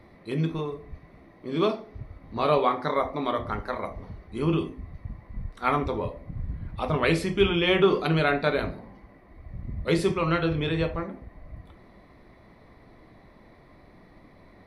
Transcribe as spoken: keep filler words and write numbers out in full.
ఎందుకు? ఇదిగో మరో వంకర రత్నం, మరో కంకర రత్నం. ఎవరు? అనంతబాబు. అతను వైసీపీలో లేడు అని మీరు అంటారేమో. వైసీపీలో ఉన్నాడు, అది మీరే చెప్పండి.